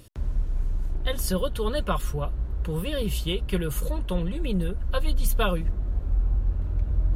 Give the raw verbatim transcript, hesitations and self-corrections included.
Elle se retournait parfois pour vérifier que le fronton lumineux avait disparu.